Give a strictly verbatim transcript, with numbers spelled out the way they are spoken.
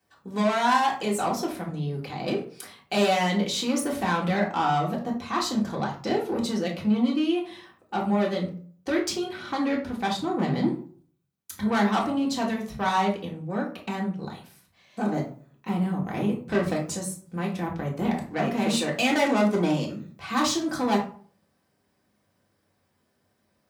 Laura is also from the U K, and she is the founder of the Passion Collective, which is a community of more than thirteen hundred professional women who are helping each other thrive in work and life. Love it. I know, right? Perfect. Just mic drop right there. Right, okay. For sure. And I love the name. Passion Collective.